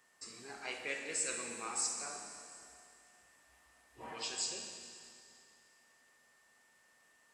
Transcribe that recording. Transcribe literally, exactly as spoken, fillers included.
আইপ্যাডলেস এবং মাছটা বসেছে।